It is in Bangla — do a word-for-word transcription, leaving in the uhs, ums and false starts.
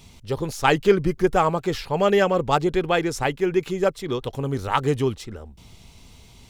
যখন সাইকেল বিক্রেতা আমাকে সমানে আমার বাজেটের বাইরে সাইকেল দেখিয়ে যাচ্ছিল তখন আমি রাগে জ্বলছিলাম।